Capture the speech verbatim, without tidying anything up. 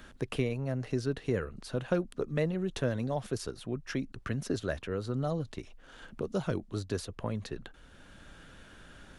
The king and his adherents had hoped that many returning officers would treat the prince's letter as a nullity, but the hope was disappointed.